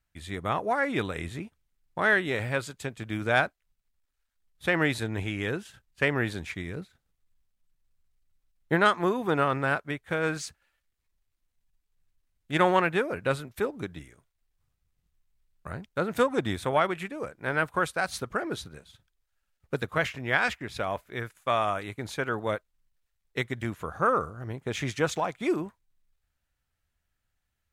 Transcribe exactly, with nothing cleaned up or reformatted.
Easy about. Why are you lazy? Why are you hesitant to do that? Same reason he is. Same reason she is. You're not moving on that because you don't want to do it. It doesn't feel good to you. Right? Doesn't feel good to you. So why would you do it? And of course, that's the premise of this. But the question you ask yourself, if uh, you consider what it could do for her, I mean, because she's just like you.